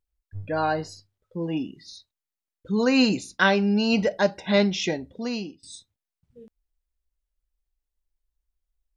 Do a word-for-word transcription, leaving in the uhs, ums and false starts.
Guys, please. Please, I need attention, please.